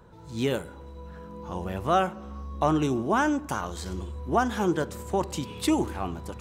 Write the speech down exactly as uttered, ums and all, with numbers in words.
year. However, only one thousand one hundred forty-two helmets